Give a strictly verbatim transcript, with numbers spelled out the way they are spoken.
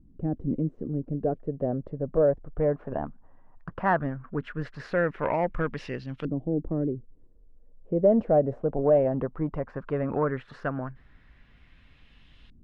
The captain instantly conducted them to the berth prepared for them, a cabin which was to serve for all purposes and for the whole party. He then tried to slip away under pretext of giving orders to someone.